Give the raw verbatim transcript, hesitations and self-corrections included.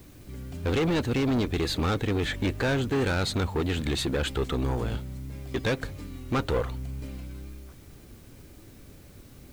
Время от времени пересматриваешь и каждый раз находишь для себя что-то новое. Итак, мотор.